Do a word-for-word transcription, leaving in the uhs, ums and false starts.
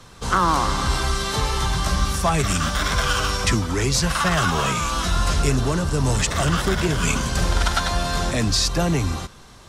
Fighting to raise a family in one of the most unforgiving and stunning